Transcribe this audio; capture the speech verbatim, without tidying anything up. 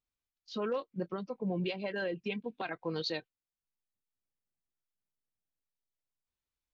solo de pronto como un viajero del tiempo para conocer.